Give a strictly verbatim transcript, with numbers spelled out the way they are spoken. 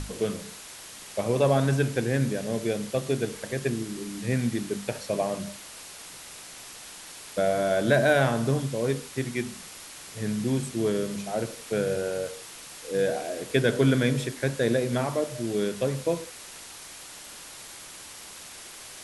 وتونس. فهو طبعا نزل في الهند، يعني هو بينتقد الحاجات ال- الهندي اللي بتحصل عنده. فلقى عندهم طوائف كتير جدا، هندوس ومش عارف آه، آه، كده كل ما يمشي في حتة يلاقي معبد وطائفة.